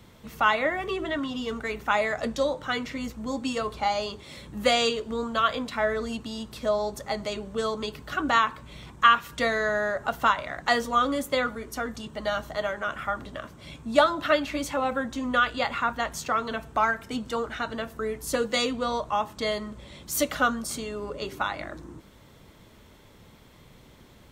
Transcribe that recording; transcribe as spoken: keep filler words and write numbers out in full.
fire and even a medium grade fire, adult pine trees will be okay. They will not entirely be killed and they will make a comeback after a fire, as long as their roots are deep enough and are not harmed enough. Young pine trees, however, do not yet have that strong enough bark. They don't have enough roots, so they will often succumb to a fire.